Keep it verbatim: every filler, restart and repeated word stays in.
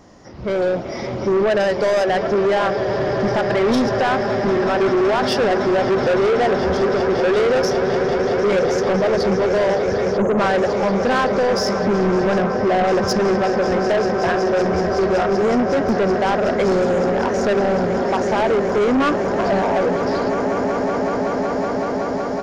Eh, y bueno, de toda la actividad que está prevista en el mar uruguayo, la actividad petrolera, los proyectos petroleros. Les contamos un poco el tema de los contratos y bueno, la evaluación de impacto ambiental que está dentro del Ministerio de Ambiente, intentar eh, hacer pasar el tema a